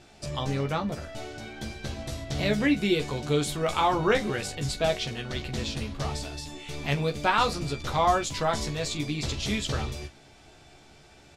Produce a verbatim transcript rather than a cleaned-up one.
on the odometer. Every vehicle goes through our rigorous inspection and reconditioning process. And with thousands of cars, trucks, and S U Vs to choose from,